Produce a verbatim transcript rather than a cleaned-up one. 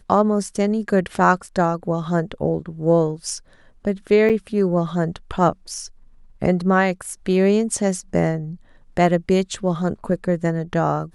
Almost any good fox dog will hunt old wolves, but very few will hunt pups. And my experience has been that a bitch will hunt quicker than a dog.